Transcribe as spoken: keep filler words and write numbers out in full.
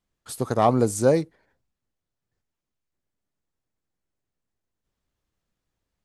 قصته كانت عامله ازاي؟